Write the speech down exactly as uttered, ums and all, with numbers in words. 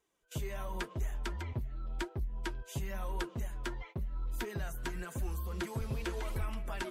Share out there, share out there. Fellas, dinner phones on you, we know a company.